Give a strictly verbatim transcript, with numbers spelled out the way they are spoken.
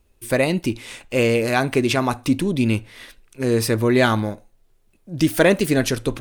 differenti e anche diciamo attitudini, eh, se vogliamo, differenti fino a un certo